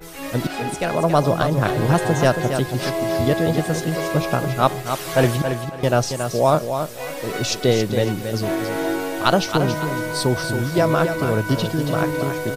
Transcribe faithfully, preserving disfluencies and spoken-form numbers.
Ähm, ich würde es gerne aber nochmal so einhaken. Du hast das ja tatsächlich studiert, wenn ich jetzt das richtig verstanden habe. Wie, wie mir das vorstellt, wenn, also, war das schon Social Media Marketing oder Digital Marketing?